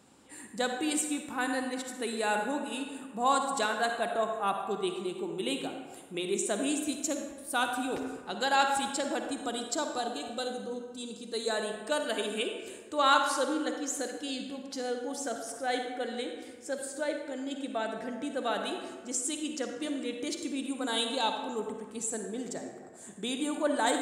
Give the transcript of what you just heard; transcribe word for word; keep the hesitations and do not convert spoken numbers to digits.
जब भी इसकी फाइनल लिस्ट तैयार होगी बहुत ज़्यादा कट ऑफ आपको देखने को मिलेगा। मेरे सभी शिक्षक साथियों, अगर आप शिक्षक भर्ती परीक्षा वर्ग एक वर्ग दो तीन की तैयारी कर रहे हैं तो आप सभी लकी सर के यूट्यूब चैनल को सब्सक्राइब कर लें। सब्सक्राइब करने के बाद घंटी दबा दें, जिससे कि जब भी हम लेटेस्ट वीडियो बनाएंगे आपको नोटिफिकेशन मिल जाएगा। वीडियो को लाइक